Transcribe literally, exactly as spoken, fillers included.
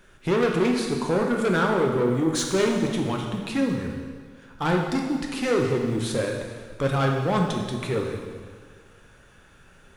Here at least a quarter of an hour ago you exclaimed that you wanted to kill him. I didn't kill him, you said, but I wanted to kill him.